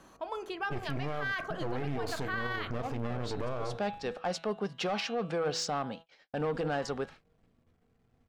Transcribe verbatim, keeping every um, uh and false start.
เพราะมึงคิดว่ามึงยังไม่พลาดคนอื่นก็ไม่ควรจะพลาด Perspective, I spoke with Joshua Virasamy, an organizer with